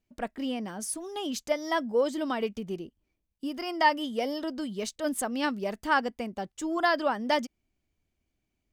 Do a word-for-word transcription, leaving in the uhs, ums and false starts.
ಪ್ರಕ್ರಿಯೆನ ಸುಮ್ನೆ ಇಷ್ಟೆಲ್ಲ ಗೋಜಲು ಮಾಡಿಟ್ಟಿದೀರಿ, ಇದ್ರಿಂದಾಗಿ ಎಲ್ರದ್ದೂ ಎಷ್ಟೊಂದ್ ಸಮಯ ವ್ಯರ್ಥ ಆಗತ್ತೇಂತ ಚೂರಾದ್ರೂ ಅಂದಾಜಿದ್ಯಾ?